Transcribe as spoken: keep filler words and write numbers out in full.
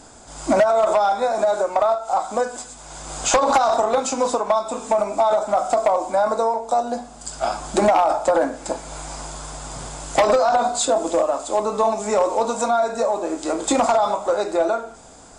أنا رفعني أنا هذا مرات أحمد شو كافر لم شو مصر ما ترك من أعرف نقطع وتنام ده والقلة دمعات ترنت أود عرفت شو بدو عرفت أود دون ذي أود ذنا إدي أود إدي بتين حرام نقطع إدي على